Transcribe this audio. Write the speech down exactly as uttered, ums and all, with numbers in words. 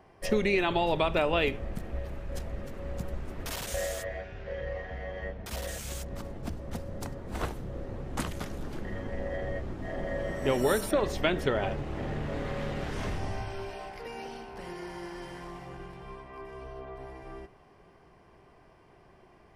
two D and I'm all about that light. Yo, where's Phil Spencer at?